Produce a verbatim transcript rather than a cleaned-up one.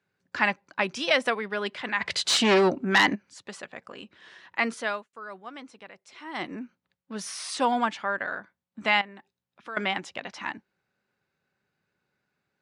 kind of ideas that we really connect to men specifically. And so for a woman to get a ten was so much harder than for a man to get a ten.